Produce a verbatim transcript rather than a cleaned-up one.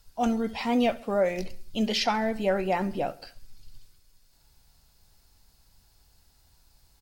on Rupanyup Road in the Shire of Yarriambiack.